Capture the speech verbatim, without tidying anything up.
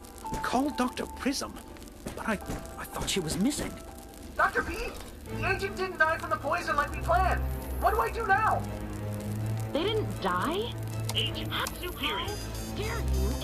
Call Doctor Prism? But I, I thought she was missing. Doctor P, the agent didn't die from the poison like we planned. What do I do now? They didn't die? Agent Superior. How dare you